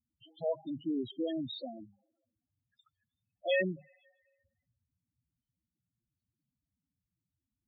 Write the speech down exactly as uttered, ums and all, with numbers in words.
talking to his grandson. And